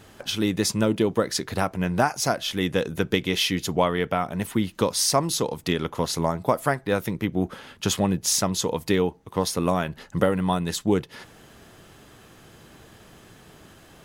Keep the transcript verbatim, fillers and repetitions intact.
Actually, this no-deal Brexit could happen, and that's actually the, the big issue to worry about. And if we got some sort of deal across the line, quite frankly, I think people just wanted some sort of deal across the line. And bearing in mind this would